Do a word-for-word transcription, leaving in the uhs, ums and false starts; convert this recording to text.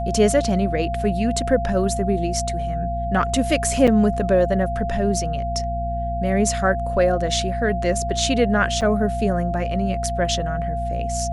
It is at any rate for you to propose the release to him, not to fix him with the burthen of proposing it." Mary's heart quailed as she heard this, but she did not show her feeling by any expression on her face.